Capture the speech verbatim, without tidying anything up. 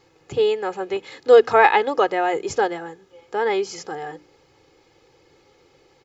Tane or something no correct I know got that one it's not that one the one I use is not that one